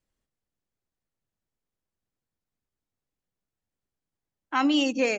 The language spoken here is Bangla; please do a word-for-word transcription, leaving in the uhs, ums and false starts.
আমি এই যে